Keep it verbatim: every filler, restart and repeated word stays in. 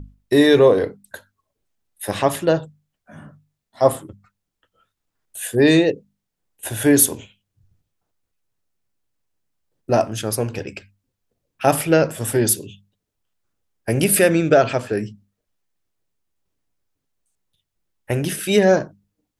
ايه رأيك في حفلة حفلة في في فيصل؟ لا، مش عصام كاريكا. حفلة في فيصل. هنجيب فيها مين بقى الحفلة دي؟ هنجيب فيها